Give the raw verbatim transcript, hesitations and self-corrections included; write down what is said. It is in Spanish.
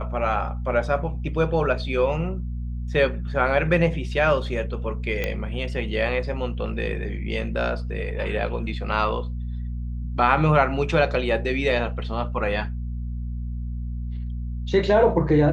para, para ese tipo de población se, se van a ver beneficiados, ¿cierto? Porque imagínense, llegan ese montón de, de viviendas, de, de aire acondicionados, va a mejorar mucho la calidad de vida de las personas por allá. Sí, claro, porque ya